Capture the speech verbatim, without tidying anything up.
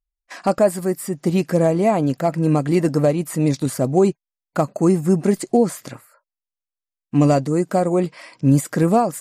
Оказывается, три короля никак не могли договориться между собой, какой выбрать остров. Молодой король не скрывался